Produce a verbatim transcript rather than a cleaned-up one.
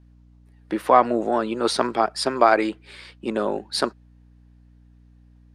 Before I move on, you know, somebody, somebody, you know, some